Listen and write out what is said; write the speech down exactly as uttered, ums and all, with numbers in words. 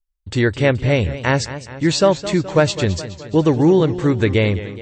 to your campaign. Ask yourself two questions. Will the rule improve the game?